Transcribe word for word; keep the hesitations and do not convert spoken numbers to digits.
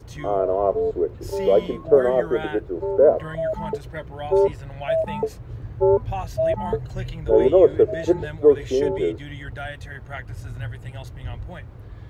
to on off switches. See so I can turn off individual steps during your contest prep or off season, and why things possibly aren't clicking the well, way you, know, you envision them or they should be due to your dietary practices and everything else being on point.